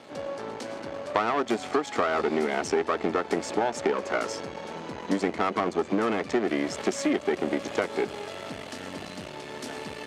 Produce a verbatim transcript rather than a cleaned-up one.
Biologists first try out a new assay by conducting small-scale tests, using compounds with known activities to see if they can be detected.